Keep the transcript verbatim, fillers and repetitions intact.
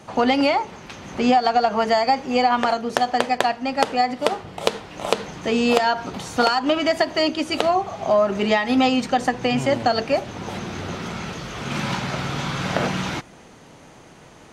खोलेंगे तो ये अलग अलग हो जाएगा। ये रहा हमारा दूसरा तरीका काटने का प्याज को। तो ये आप सलाद में भी दे सकते हैं किसी को, और बिरयानी में यूज कर सकते हैं इसे तल के।